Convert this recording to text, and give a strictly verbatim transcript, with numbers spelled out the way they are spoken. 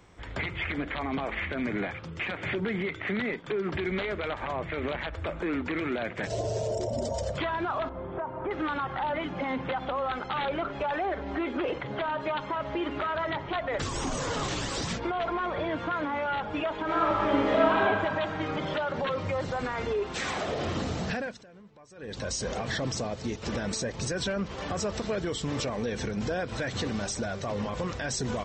Hiç kimi tanımak istəmirlər. Kasıbı yetimi öldürməyə belə hazırlar, hətta öldürürlər də. Cəmi otuz səkkiz manat əril pensiyası olan aylıq gəlir, güclü iqtisadiyyata bir qara ləkədir. Normal insan həyatı yaşamaq üçün səbəbsizliklər boyu gözləməliyik. Hər həftənin bazar ertəsi axşam saat yeddidən səkkizəcən Azadlıq Radiosunun canlı efirində vəkil məsləhət almağın əsl vaxtı.